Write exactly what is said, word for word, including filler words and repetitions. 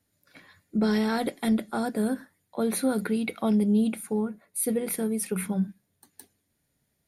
Bayard and Arthur also agreed on the need for civil service reform.